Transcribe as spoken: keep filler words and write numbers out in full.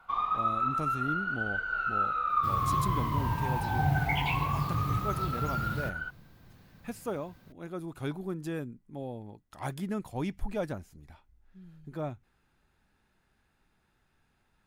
어, 인턴스님 뭐 뭐 뭐 칠 층 병동 이렇게 해가지고 딱 해가지고 내려갔는데 했어요. 해가지고 결국은 이제 뭐 아기는 거의 포기하지 않습니다. 음. 그러니까